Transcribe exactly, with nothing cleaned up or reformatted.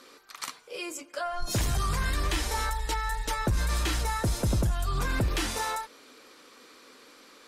Easy go.